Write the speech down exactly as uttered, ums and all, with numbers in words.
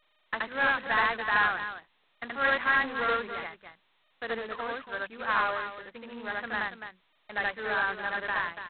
I threw out the bag of ballast, and for a time he rose again. But in the course of a few hours, the sinking recommenced, and I threw out another bag.